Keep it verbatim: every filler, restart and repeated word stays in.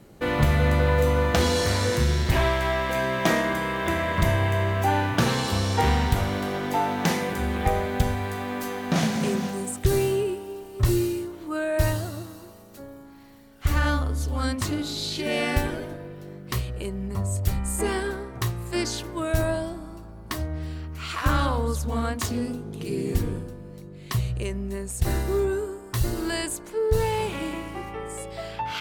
In this ruthless place,